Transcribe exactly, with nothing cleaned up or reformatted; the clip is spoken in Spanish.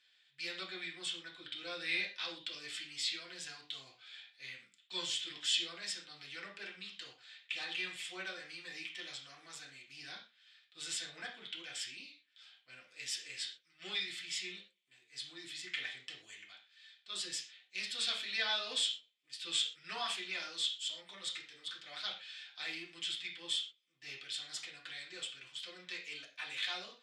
viendo que vivimos en una cultura de autodefiniciones, de autoconstrucciones, eh, en donde yo no permito que alguien fuera de mí me dicte las normas de mi vida. Entonces, en una cultura así, bueno, es, es muy difícil, es muy difícil que la gente vuelva. Entonces, estos afiliados, estos no afiliados, son con los que tenemos que trabajar. Hay muchos tipos de personas que no creen en Dios, pero justamente el alejado